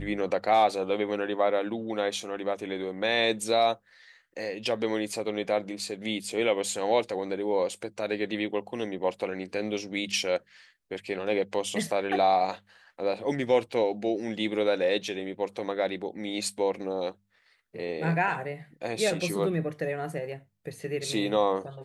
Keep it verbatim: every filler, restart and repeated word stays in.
vino da casa, dovevano arrivare all'una e sono arrivati alle due e mezza. Eh, già abbiamo iniziato in ritardo il servizio. Io la prossima volta, quando arrivo a aspettare che arrivi qualcuno, mi porto la Nintendo Switch, perché non è che posso stare là. O mi porto boh, un libro da leggere, mi porto magari boh, Mistborn. Eh, Magari. eh Io al sì, ci posto tuo vuole. mi porterei una sedia per sedermi Sì, no. quando